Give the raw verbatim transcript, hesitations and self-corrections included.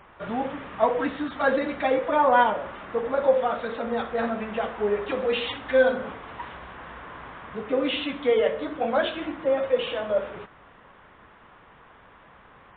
Duplo, aí eu preciso fazer ele cair para lá. Então como é que eu faço? Essa minha perna vem de apoio aqui, eu vou esticando. No que eu estiquei aqui, por mais que ele tenha fechado a